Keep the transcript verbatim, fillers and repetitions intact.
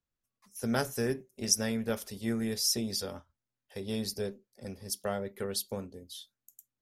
The method is named after Julius Caesar, who used it in his private correspondence.